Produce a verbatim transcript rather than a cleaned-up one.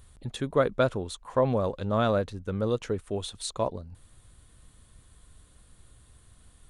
In two great battles, Cromwell annihilated the military force of Scotland.